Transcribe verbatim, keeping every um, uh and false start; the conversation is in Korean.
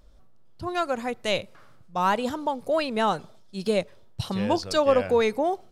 통역을 할 때 말이 한번 꼬이면 이게 반복적으로 계속, 예. 꼬이고